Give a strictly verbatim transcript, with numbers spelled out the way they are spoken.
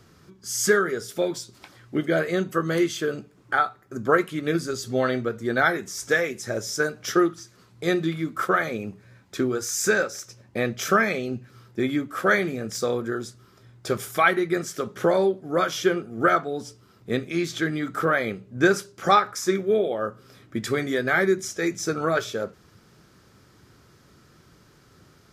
serious, folks. We've got information out, breaking news this morning, but the United States has sent troops into Ukraine to assist and train the Ukrainian soldiers to fight against the pro-Russian rebels in eastern Ukraine. This proxy war between the United States and Russia